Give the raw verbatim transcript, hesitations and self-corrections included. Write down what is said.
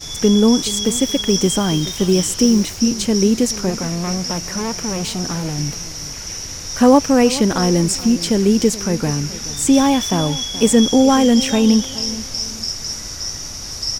has been launched specifically designed for the esteemed Future Leaders program run by Cooperation Ireland. Cooperation Ireland's Future Leaders program, C I F L, is an all-Ireland training